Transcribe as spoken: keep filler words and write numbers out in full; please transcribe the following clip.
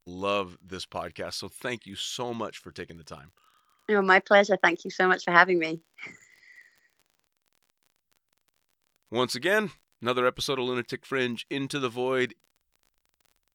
love this podcast. So thank you so much for taking the time. Oh, my pleasure. Thank you so much for having me. Once again, another episode of Lunatic Fringe Into the Void